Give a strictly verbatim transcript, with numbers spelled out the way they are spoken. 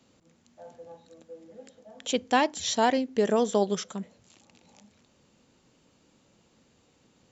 читать шарль перро золушка